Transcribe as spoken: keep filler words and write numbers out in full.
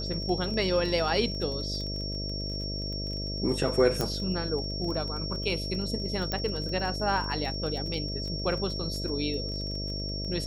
los empujan medio elevaditos. Mucha fuerza. Es una locura, weón, porque es que no se, se nota que no es grasa aleatoriamente, son cuerpos construidos. No es